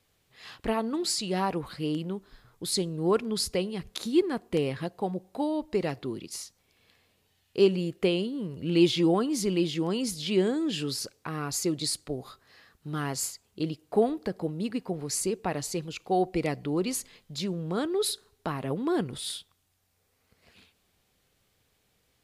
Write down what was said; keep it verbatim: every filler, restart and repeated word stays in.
Para anunciar o reino, o Senhor nos tem aqui na terra como cooperadores. Ele tem legiões e legiões de anjos a seu dispor, mas Ele conta comigo e com você para sermos cooperadores de humanos para humanos.